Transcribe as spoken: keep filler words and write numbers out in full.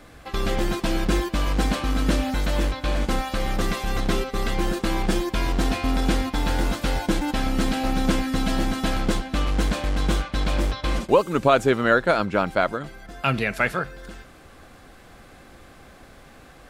Welcome to Pod Save America. I'm John Favreau. I'm Dan Pfeiffer.